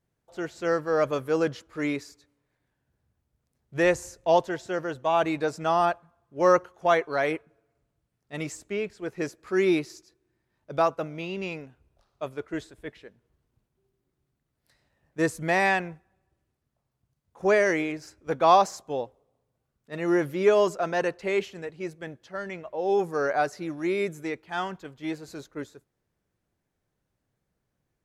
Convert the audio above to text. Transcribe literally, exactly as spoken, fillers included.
altar server of a village priest. This altar server's body does not work quite right, and he speaks with his priest about the meaning of the crucifixion. This man queries the gospel, and he reveals a meditation that he's been turning over as he reads the account of Jesus' crucifixion.